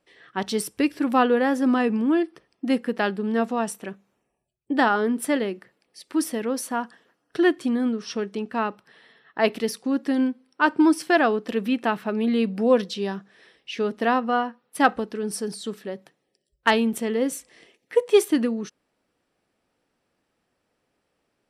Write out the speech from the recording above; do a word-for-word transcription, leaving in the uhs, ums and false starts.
Acest spectru valorează mai mult decât al dumneavoastră." "Da, înțeleg," spuse Rosa, clătinând ușor din cap. "Ai crescut în atmosfera otrăvită a familiei Borgia și otrava ți-a pătruns în suflet. Ai înțeles cât este de ușor